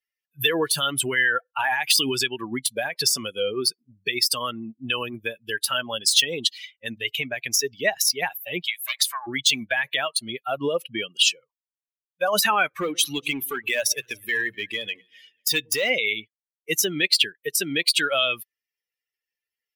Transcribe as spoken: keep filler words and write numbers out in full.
there were times where I actually was able to reach back to some of those based on knowing that their timeline has changed. And they came back and said, yes, yeah, thank you. Thanks for reaching back out to me. I'd love to be on the show. That was how I approached looking for guests at the very beginning. Today, it's a mixture. It's a mixture of